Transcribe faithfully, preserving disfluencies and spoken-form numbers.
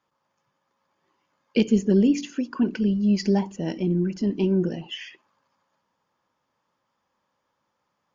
It is the least frequently used letter in written English.